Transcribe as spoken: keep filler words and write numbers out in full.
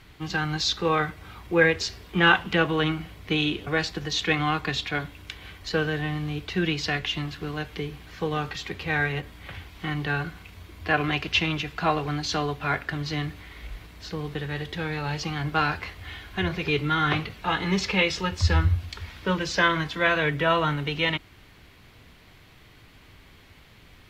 on the score where it's not doubling the rest of the string orchestra, so that in the tutti sections we'll let the full orchestra carry it, and uh, that'll make a change of color when the solo part comes in. It's a little bit of editorializing on Bach. I don't think he'd mind. Uh, in this case, let's um, build a sound that's rather dull on the beginning.